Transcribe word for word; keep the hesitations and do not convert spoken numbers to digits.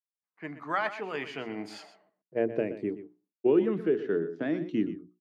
Congratulations. And thank you. William Fisher, thank you.